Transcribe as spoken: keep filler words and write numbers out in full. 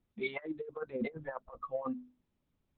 ਏ ਆਈ ਦੇ ਵਧੇਰੇ ਵਿਆਪਕ ਹੋਣ